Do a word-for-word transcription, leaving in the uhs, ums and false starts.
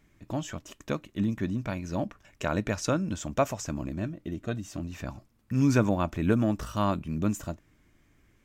quand sur TikTok et LinkedIn par exemple, car les personnes ne sont pas forcément les mêmes et les codes y sont différents. Nous avons rappelé le mantra d'une bonne stratégie.